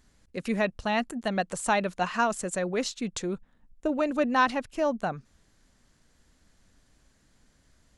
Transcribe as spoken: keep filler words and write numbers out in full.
If you had planted them at the side of the house as I wished you to, the wind would not have killed them.